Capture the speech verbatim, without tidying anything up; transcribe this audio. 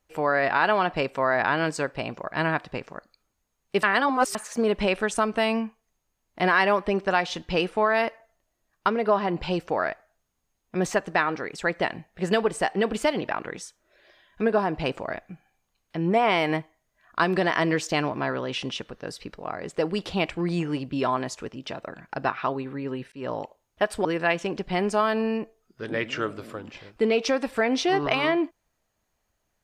for it. I don't want to pay for it. I don't deserve paying for it. I don't have to pay for it. If Animal asks me to pay for something and I don't think that I should pay for it, I'm going to go ahead and pay for it. I'm going to set the boundaries right then because nobody set, nobody set any boundaries. I'm going to go ahead and pay for it. And then I'm going to understand what my relationship with those people are, is that we can't really be honest with each other about how we really feel. That's what I think depends on the nature of the friendship. The nature of the friendship mm-hmm. and